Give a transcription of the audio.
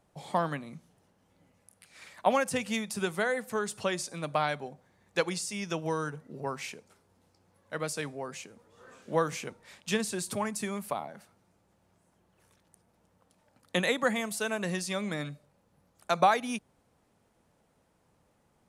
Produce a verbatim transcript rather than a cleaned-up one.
harmony. I want to take you to the very first place in the Bible that we see the word worship. Everybody say worship. Worship. Worship. Genesis twenty-two and five. And Abraham said unto his young men, Abide ye